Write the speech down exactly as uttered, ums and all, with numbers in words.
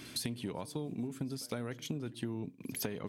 think you also move in this direction, that you say,